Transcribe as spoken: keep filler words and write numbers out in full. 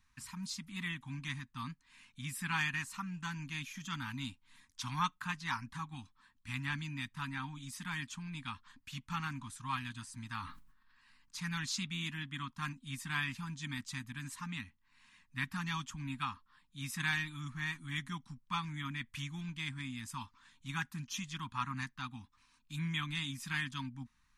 삼십일 일 공개했던 이스라엘의 삼 단계 휴전안이 정확하지 않다고 베냐민 네타냐후 이스라엘 총리가 비판한 것으로 알려졌습니다. 채널 십이 일을 비롯한 이스라엘 현지 매체들은 삼 일 네타냐후 총리가 이스라엘 의회 외교국방위원회 비공개 회의에서 이 같은 취지로 발언했다고 익명의 이스라엘 정부